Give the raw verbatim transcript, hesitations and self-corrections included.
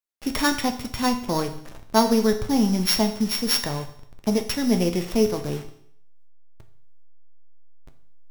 He contracted typhoid while we were playing in San Francisco, and it terminated fatally.